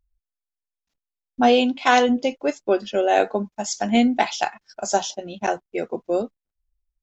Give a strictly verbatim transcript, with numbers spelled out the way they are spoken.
Mae ein cael yn digwydd bod rhywle o gwmpas fan hyn bellach, os allwn ni helpu o gwbl.